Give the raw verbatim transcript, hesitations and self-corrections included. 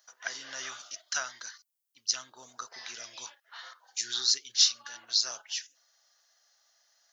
ari nayo itanga ibyangombwa kugira ngo byuzuze inshingano zabyo.